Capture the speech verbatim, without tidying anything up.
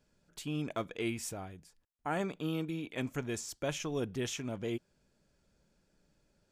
thirteen of A-Sides. I'm Andy, and for this special edition of A